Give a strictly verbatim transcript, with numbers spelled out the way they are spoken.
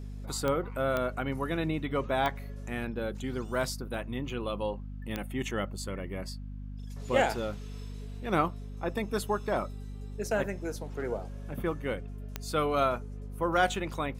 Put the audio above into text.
episode. Uh, I mean, we're gonna need to go back and uh, do the rest of that ninja level in a future episode, I guess. But yeah. uh, you know, I think this worked out. This I, I think this went pretty well. I feel good. So uh, for Ratchet and Clank